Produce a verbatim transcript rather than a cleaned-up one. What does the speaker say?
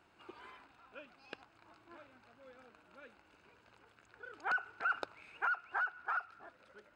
Hey! Vai, anche voi, vai!